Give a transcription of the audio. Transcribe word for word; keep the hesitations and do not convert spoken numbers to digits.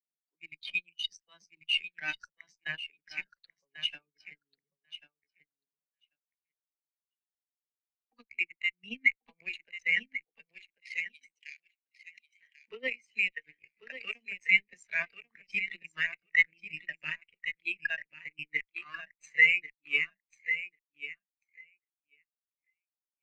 увеличению числа увеличению согласно наших тех, кто получал витамины. Могут ли витамины помочь пациенту помочь пациенту? Было исследование, в котором пациенты с раком груди принимали витамины, витамины, витамины А, С, Е,